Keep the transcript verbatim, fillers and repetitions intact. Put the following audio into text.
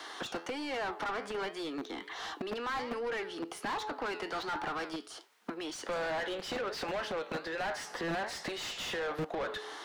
что ты проводила деньги. Минимальный уровень, ты знаешь, какой ты должна проводить в месяц? Ориентироваться можно вот на двенадцать-тринадцать тысяч в год.